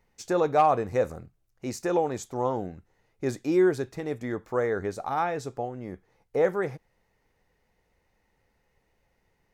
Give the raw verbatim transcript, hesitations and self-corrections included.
still a God in heaven. He's still on His throne. His ear is attentive to your prayer. His eye is upon you. Every